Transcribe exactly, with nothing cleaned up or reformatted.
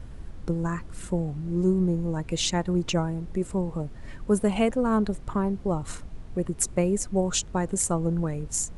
black form looming like a shadowy giant before her was the headland of Pine Bluff, with its base washed by the sullen waves.